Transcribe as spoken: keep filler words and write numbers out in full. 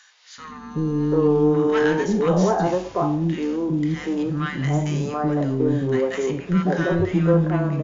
So, so what other sports what other sports do you have in mind? Let's say you were to, like, let's say people come, they will bring